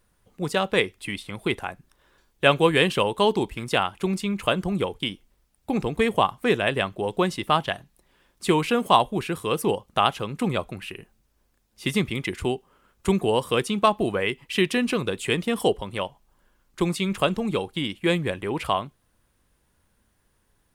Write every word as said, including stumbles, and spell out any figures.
穆加贝举行会谈，两国元首高度评价中经传统友谊，共同规划未来两国关系发展，就深化务实合作达成重要共识。习近平指出，中国和津巴布韦是真正的全天候朋友，中经传统友谊源远流长。